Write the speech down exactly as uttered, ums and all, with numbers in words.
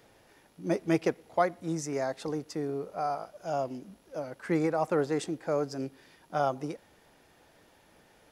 make, make it quite easy, actually, to uh, um, uh, create authorization codes and uh, the